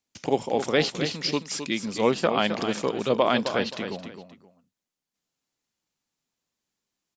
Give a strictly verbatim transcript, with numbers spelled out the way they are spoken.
Anspruch auf rechtlichen Schutz gegen solche Eingriffe oder Beeinträchtigungen.